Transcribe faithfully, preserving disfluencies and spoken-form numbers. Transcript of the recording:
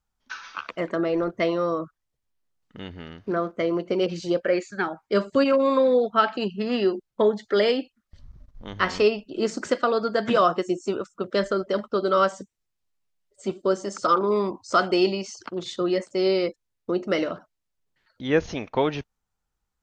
Eu também não tenho, Uhum. não tenho muita energia pra isso, não. Eu fui um no Rock in Rio, Coldplay, Uhum. achei isso que você falou do da Bjork, assim, se- eu fico pensando o tempo todo, nossa, se fosse só num, só deles, o show ia ser muito melhor. E assim, Coldplay